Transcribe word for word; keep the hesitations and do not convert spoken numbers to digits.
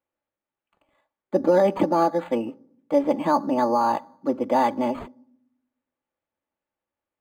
The blurry tomography doesn't help me a lot with the diagnosis.